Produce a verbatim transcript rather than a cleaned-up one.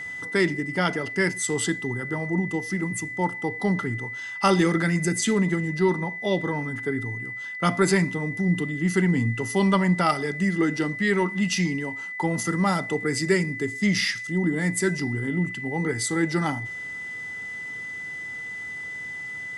sportelli dedicati al terzo settore abbiamo voluto offrire un supporto concreto alle organizzazioni che ogni giorno operano nel territorio. Rappresentano un punto di riferimento fondamentale, a dirlo è Giampiero Licinio, confermato presidente F I S C Friuli Venezia Giulia nell'ultimo congresso regionale.